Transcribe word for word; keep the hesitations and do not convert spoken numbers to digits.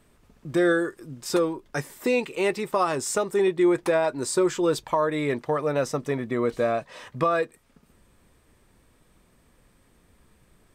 there, so I think Antifa has something to do with that, and the Socialist Party in Portland has something to do with that. But